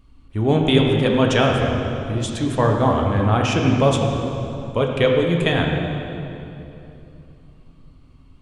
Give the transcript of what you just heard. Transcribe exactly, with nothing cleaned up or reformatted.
You won't be able to get much out of him. He's too far gone, and I shouldn't bustle. But get what you can.